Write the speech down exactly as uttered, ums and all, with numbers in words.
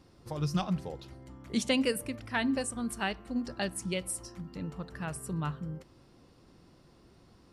Fall ist eine Antwort. Ich denke, es gibt keinen besseren Zeitpunkt als jetzt, den Podcast zu machen.